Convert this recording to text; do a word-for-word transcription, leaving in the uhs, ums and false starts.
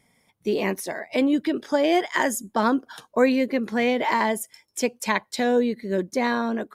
the answer. And you can play it as bump, or you can play it as tic-tac-toe. You could go down,